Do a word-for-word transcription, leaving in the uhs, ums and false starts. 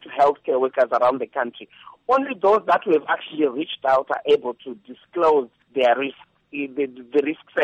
to healthcare workers around the country. Only those that we've actually reached out are able to disclose their risk, the, the risks